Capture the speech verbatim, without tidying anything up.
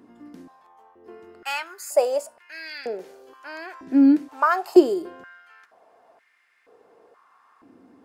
M says mm, mm, mm, monkey.